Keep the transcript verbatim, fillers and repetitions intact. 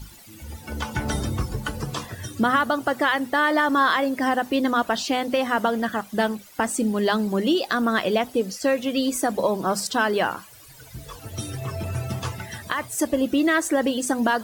Mahabang pagkaantala, maaaring kaharapin ng mga pasyente habang nakakdang pasimulang muli ang mga elective surgery sa buong Australia. At sa Pilipinas, labing isang bago